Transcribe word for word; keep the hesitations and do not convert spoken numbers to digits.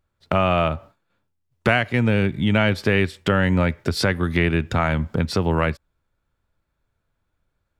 uh, back in the United States during like the segregated time and civil rights.